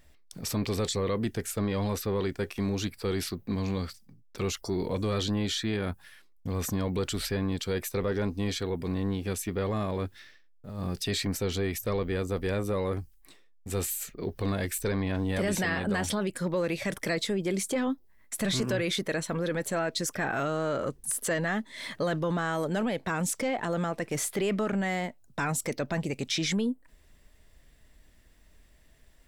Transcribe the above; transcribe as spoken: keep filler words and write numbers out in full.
som to začal robiť, tak sa mi ohlasovali takí muži, ktorí sú možno trošku odvážnejší a vlastne oblečú si aj niečo extravagantnejšie, lebo není ich asi veľa, ale teším sa, že ich stále viac a viac, ale zas úplne extrémy ani ja by som nedal. Teraz na Slavíkoch bol Richard Krajčo, videli ste ho? Strašne to rieši teraz samozrejme celá česká uh, scéna, lebo mal normálne pánske, ale mal také strieborné pánske topánky, také čižmy.